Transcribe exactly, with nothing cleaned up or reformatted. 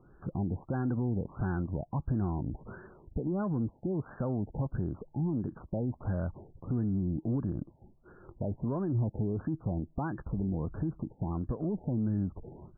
understandable that fans were up in arms, but the album still sold copies and exposed her to a new audience. Later on in her career, she turned back to the more acoustic sound, but also moved